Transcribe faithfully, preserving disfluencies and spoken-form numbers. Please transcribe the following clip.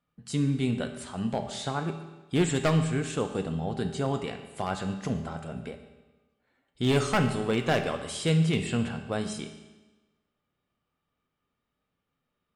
金兵的残暴杀掠也使当时社会的矛盾焦点发生重大转变。以汉族为代表的先进生产关系